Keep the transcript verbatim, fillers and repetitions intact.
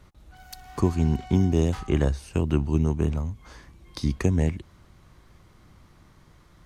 Corinne Imbert est la sœur de Bruno Belin qui, comme elle,